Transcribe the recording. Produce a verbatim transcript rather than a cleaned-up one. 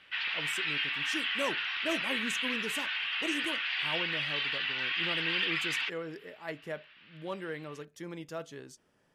I was sitting there thinking, shoot, no, no, why are you screwing this up? What are you doing? How in the hell did that go in? You know what I mean? It was just, it was, I kept wondering. I was like, too many touches.